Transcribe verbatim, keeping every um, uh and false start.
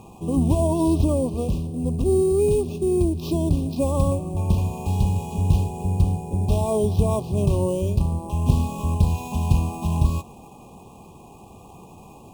The roll's over and the blue future's on, and now he's off and away.